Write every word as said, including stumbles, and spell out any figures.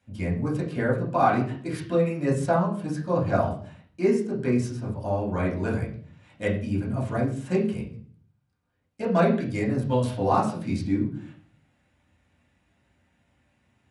Begin with the care of the body, explaining that sound physical health is the basis of all right living, and even of right thinking. It might begin, as most philosophies do,